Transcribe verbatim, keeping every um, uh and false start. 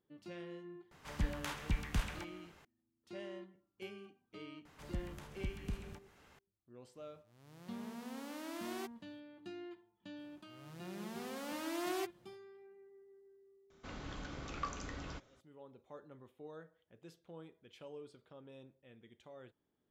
ten, eight, ten, eight, eight, ten, eight. Real slow. Let's move on to part number four. At this point, the cellos have come in and the guitar is